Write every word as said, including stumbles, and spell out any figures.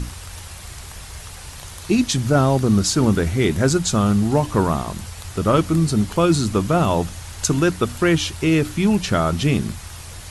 Each valve in the cylinder head has its own rocker arm that opens and closes the valve to let the fresh air fuel charge in.